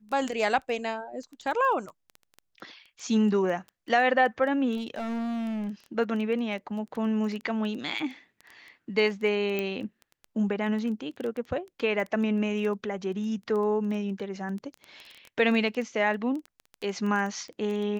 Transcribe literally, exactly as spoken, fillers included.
¿valdría la pena escucharla o no? Sin duda. La verdad, para mí, um, Bad Bunny venía como con música muy meh, desde Un verano sin ti, creo que fue, que era también medio playerito, medio interesante. Pero mira que este álbum es más, eh,